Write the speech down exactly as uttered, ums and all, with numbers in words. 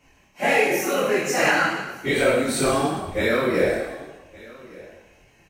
Hey, it's Little Big Town. You got a new song? Hell yeah.